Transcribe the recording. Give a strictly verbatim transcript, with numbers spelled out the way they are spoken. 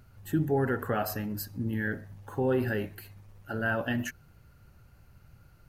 Two border crossings near Coyhaique allow entry.